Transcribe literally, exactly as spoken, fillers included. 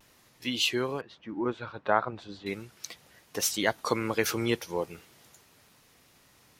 Wie ich höre, ist die Ursache darin zu sehen, dass die Abkommen reformiert wurden.